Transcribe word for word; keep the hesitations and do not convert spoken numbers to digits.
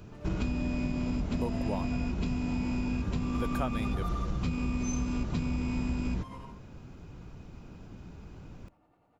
Book one. The Coming of...